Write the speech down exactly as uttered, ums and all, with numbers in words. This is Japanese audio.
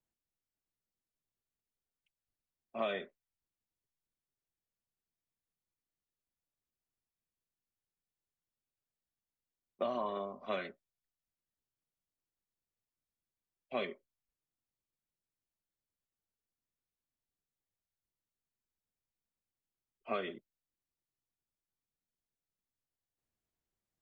はい。ああ、はい。はい。はい。